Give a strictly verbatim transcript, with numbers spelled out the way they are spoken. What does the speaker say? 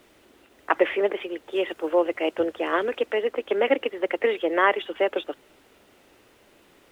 Απευθύνεται σε ηλικίες από δώδεκα ετών και άνω και παίζεται και μέχρι και τις δεκατρείς Γενάρη στο θέατρο στα